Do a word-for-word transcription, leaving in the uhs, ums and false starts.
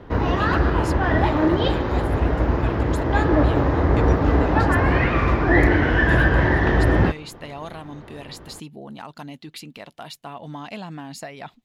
töistä ja oravan pyörästä sivuun ja alkaneet yksinkertaistaa omaa elämäänsä ja